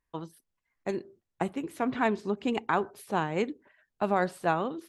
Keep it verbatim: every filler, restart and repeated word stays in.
And I think sometimes looking outside of ourselves